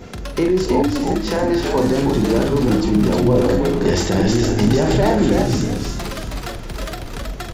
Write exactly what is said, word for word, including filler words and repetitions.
It is also a challenge for them to juggle between their work, their studies, and their families.